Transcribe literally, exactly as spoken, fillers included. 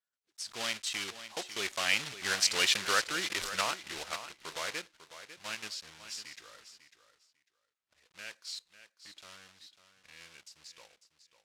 It's going to hopefully find your installation directory. If not, you will have to provide it. Mine is in the C drive. I hit next a few times, and it's installed.